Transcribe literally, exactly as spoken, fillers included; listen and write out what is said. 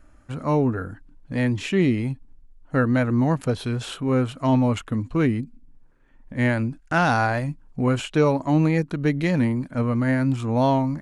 older, and she, her metamorphosis was almost complete, and I was still only at the beginning of a man's long